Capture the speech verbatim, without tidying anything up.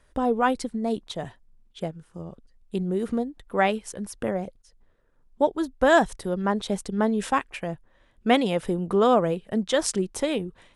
by right of nature, Jem thought, in movement, grace, and spirit. What was birth to a Manchester manufacturer, many of whom glory, and justly too,